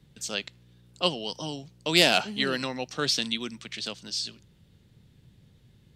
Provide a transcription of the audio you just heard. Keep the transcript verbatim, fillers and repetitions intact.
It's like, oh, well, oh, oh yeah, mm-hmm. You're a normal person. You wouldn't put yourself in this